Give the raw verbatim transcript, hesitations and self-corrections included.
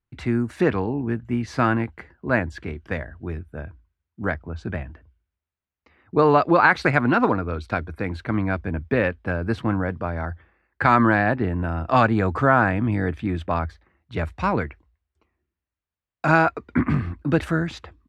to fiddle with the sonic landscape there with uh, reckless abandon. We'll, uh, we'll actually have another one of those type of things coming up in a bit. Uh, this one read by our comrade in uh, audio crime here at Fusebox, Jeff Pollard. Uh, but first,